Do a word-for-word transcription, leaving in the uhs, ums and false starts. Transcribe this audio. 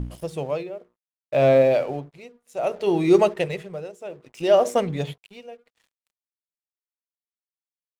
أخ صغير آآ وجيت سألته يومك كان إيه في المدرسة، بتلاقيه أصلًا بيحكي لك